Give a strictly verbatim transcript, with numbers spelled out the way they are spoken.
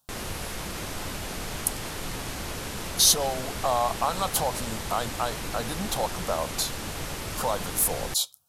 So uh, I'm not talking, I, I, I didn't talk about private thoughts.